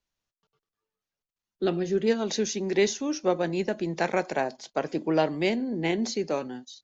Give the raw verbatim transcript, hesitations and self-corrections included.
La majoria dels seus ingressos va venir de pintar retrats, particularment nens i dones.